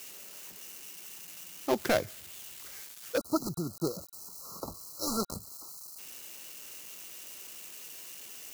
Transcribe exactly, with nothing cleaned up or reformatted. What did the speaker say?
Okay. Let's put it to the test.